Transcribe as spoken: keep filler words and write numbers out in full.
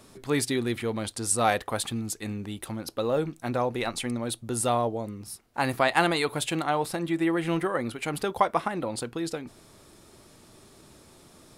Please do leave your most desired questions in the comments below, and I'll be answering the most bizarre ones. And if I animate your question, I will send you the original drawings, which I'm still quite behind on, so please don't